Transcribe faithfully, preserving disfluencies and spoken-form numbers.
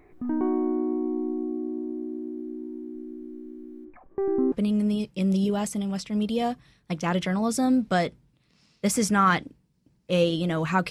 Happening in the in the U S and in Western media, like data journalism, but this is not a, you know, how